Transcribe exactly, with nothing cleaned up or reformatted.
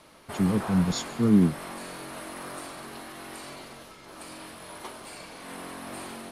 I can open the screw.